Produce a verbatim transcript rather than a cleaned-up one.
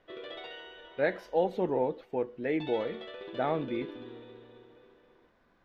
Rex also wrote for "Playboy", "Down Beat",